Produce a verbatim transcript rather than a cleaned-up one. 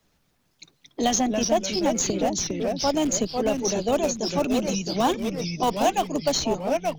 Les entitats financeres poden ser col·laboradores de forma individual o per agrupació.